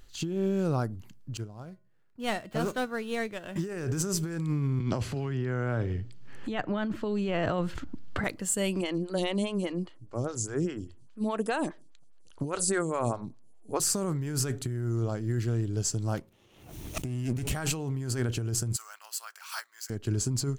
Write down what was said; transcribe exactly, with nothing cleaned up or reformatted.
like July. Yeah, just over a year ago. Yeah, this has been a full year, eh? Yeah, one full year of practicing and learning, and Buzzy. More to go. What's your um? What sort of music do you like usually listen? Like the the casual music that you listen to, and also like the hype music that you listen to.